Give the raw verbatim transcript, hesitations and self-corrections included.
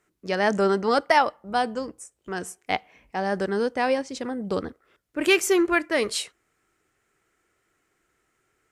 E ela é a dona de um hotel, baduntz. Mas, é, ela é a dona do hotel e ela se chama Dona. Por que isso é importante?